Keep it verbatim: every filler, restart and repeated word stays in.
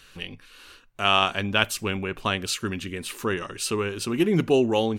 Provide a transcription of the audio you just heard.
Uh, and that's when we're playing a scrimmage against Freo. So we're, so we're getting the ball rolling